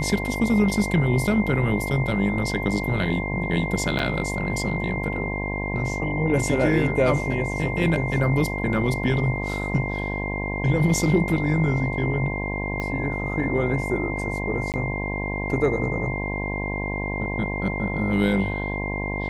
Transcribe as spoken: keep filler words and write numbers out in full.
ciertas cosas dulces que me gustan, pero me gustan también, no sé, cosas como las gall- galletas saladas también son bien, pero no sé. Oh, las Así que saladitas, am- sí, esas son en, en, en ricas. ambos, en ambos pierdo. En ambos salgo perdiendo, así que bueno. Sí, yo escojo igual este dulces, por eso. Te toca, te toca. A, a- a- a ver.